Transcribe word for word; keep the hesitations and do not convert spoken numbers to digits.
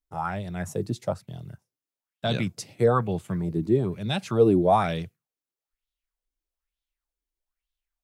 eye and I say, just trust me on this. That'd yeah. be terrible for me to do. And that's really why